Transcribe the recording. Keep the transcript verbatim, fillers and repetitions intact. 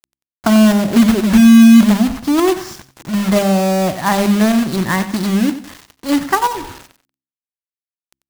Uh, the life skills that I learned in I T E is kind of